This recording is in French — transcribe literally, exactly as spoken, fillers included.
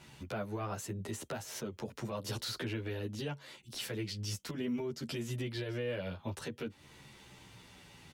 pas avoir assez d'espace pour pouvoir dire tout ce que j'avais à dire et qu'il fallait que je dise tous les mots, toutes les idées que j'avais euh, en très peu de